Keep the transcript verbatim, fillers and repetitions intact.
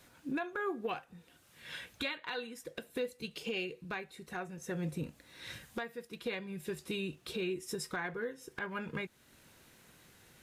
Number one, get at least fifty K by two thousand seventeen. By fifty K, I mean fifty K subscribers. I want my